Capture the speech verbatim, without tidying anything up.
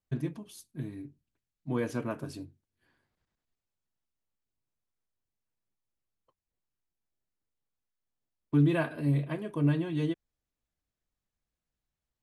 el tiempo, pues, eh, voy a hacer natación. Pues mira, eh, año con año ya